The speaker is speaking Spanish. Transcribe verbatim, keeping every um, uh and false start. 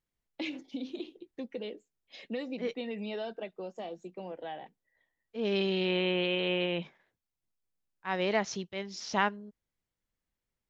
Sí, ¿tú crees? No sé si tú Eh, tienes miedo a otra cosa así como rara. eh, a ver, así pensando.